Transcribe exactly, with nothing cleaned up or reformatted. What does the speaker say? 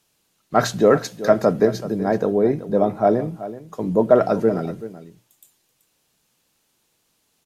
Max George canta Dance the Night Away de Van Halen con Vocal Adrenaline.